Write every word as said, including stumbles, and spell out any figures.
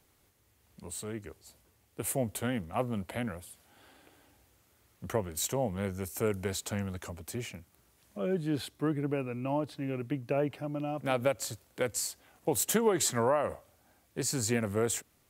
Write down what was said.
or Sea Eagles. The form team, other than Penrith, and probably the Storm, they're the third best team in the competition. I heard you spruiking about the Knights and you got a big day coming up. No, that's, that's, well, it's two weeks in a row. This is the anniversary.